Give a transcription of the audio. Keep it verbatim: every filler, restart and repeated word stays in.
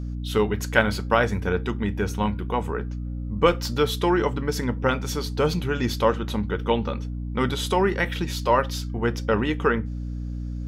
so it's kinda surprising that it took me this long to cover it. But the story of the missing apprentices doesn't really start with some cut content. No, the story actually starts with a reoccurring